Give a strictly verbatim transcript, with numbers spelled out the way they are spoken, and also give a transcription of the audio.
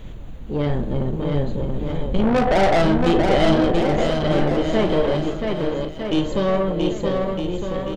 Yeah, yeah, yeah. And what are uh, the uh, the uh, beside the beside the we saw we saw we saw